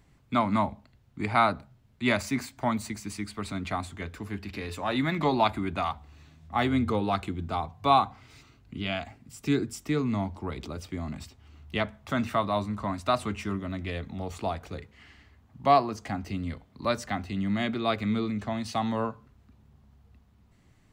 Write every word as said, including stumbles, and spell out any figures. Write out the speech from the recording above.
No, no. We had, yeah, six point six six percent chance to get two hundred fifty K. So I even got lucky with that. I even got lucky with that. But yeah, it's still, it's still not great, let's be honest. Yep, twenty-five thousand coins. That's what you're gonna get most likely. But let's continue. Let's continue. Maybe like a million coins somewhere.